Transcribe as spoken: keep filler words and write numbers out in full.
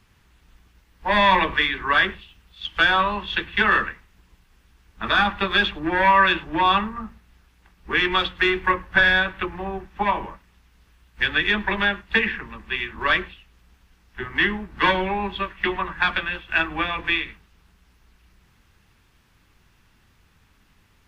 All of these rights spell security. And after this war is won, we must be prepared to move forward in the implementation of these rights to new goals of human happiness and well-being.